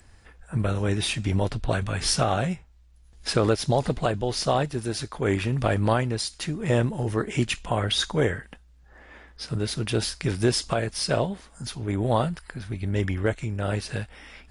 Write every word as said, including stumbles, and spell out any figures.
And by the way, this should be multiplied by psi. So let's multiply both sides of this equation by minus two m over h bar squared. So this will just give this by itself. That's what we want, because we can maybe recognize a